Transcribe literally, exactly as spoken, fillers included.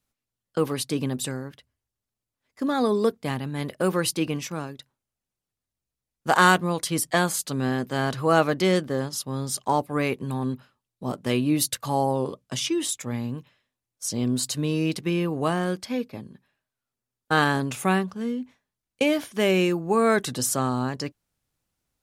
Oversteegen observed. Khumalo looked at him, and Oversteegen shrugged. The Admiralty's estimate that whoever did this was operating on what they used to call a shoestring seems to me to be well taken. And frankly, if they were to decide to